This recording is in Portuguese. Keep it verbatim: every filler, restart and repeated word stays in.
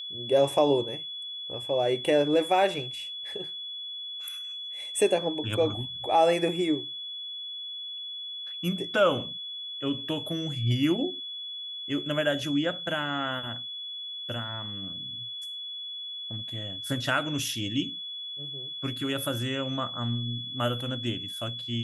Ela falou, né? Ela falou aí quer levar a gente. Você tá com, Eu com- aproveito. com- além do Rio? Te- Então, eu tô com o Rio. Eu, na verdade, eu ia pra, pra, hum, como que é? Santiago, no Chile, Uhum. porque eu ia fazer uma, a maratona dele. Só que